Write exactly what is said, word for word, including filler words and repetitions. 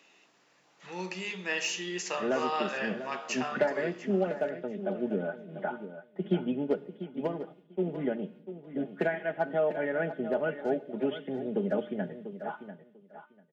Mugi Meshi Sambar 우크라이나는 침공할 가능성이 있다고 우려했습니다. 특히 미국은 이번 합동훈련이 우크라이나 사태와 관련한 긴장을 더욱 고조시키는 행동이라고 비난했습니다.